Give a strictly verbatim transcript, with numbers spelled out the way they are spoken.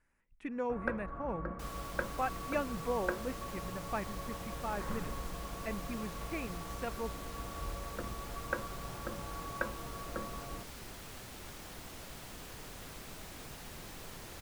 to know him at home, but young Bull licked him in a fight in fifty-five minutes, and he was caned several times.